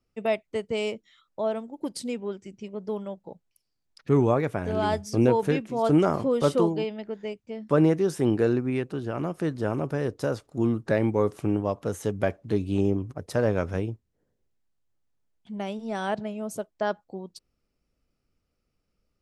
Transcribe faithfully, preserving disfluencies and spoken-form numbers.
बैठते थे और हमको कुछ नहीं बोलती थी वो दोनों को। फिर हुआ क्या तो फाइनली आज तुमने वो भी फिर बहुत सुनना पर खुश तू हो गई मेरे को देख के। पर नहीं थी सिंगल भी है तो जाना फिर जाना भाई अच्छा स्कूल टाइम बॉयफ्रेंड वापस से बैक टू द गेम अच्छा रहेगा भाई। नहीं यार, नहीं हो सकता अब कुछ।